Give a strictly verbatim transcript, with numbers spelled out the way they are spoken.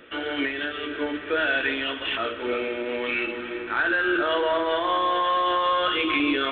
من الكفار يضحكون على الأرائك